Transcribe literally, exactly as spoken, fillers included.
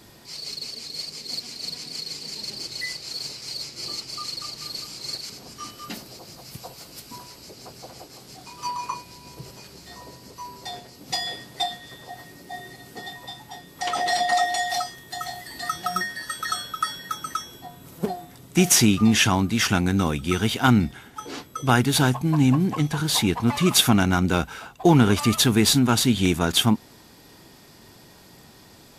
Die Ziegen schauen die Schlange neugierig an. Beide Seiten nehmen interessiert Notiz voneinander, ohne richtig zu wissen, was sie jeweils vom